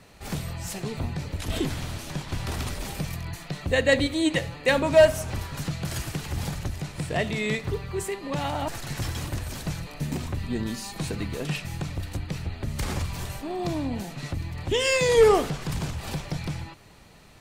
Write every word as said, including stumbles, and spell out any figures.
Salaud. Dada vivide, t'es un beau gosse. Salut, coucou, c'est moi. Yanis, ça dégage. Oh.